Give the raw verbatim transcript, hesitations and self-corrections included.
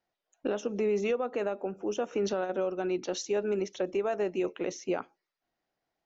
La subdivisió va quedar confusa fins a la reorganització administrativa de Dioclecià.